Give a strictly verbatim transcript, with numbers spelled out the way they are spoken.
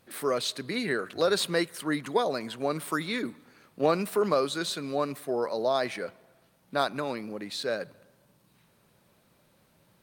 for us to be here. Let us make three dwellings, one for you, one for Moses, and one for Elijah," not knowing what he said.